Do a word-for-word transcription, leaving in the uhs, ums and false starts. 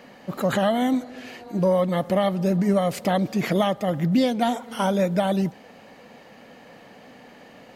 Kochałem, bo naprawdę była w tamtych latach bieda, ale dali